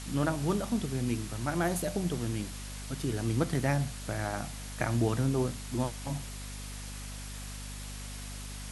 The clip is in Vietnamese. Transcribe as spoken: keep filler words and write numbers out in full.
nó đang vốn đã không thuộc về mình và mãi mãi sẽ không thuộc về mình, nó chỉ là mình mất thời gian và càng buồn hơn thôi, đúng không?